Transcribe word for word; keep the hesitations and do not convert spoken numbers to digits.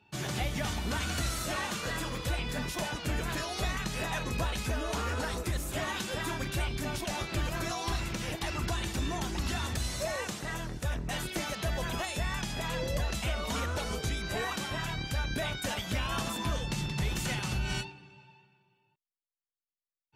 Hey yo, like this, yeah, till we can't control. Do you feel me? Everybody come on, like this, yeah, till we can't control. Do you feel me? Everybody come on, yo. S T a double K, M P a double G, boy. Back to the y'all, school, big sound.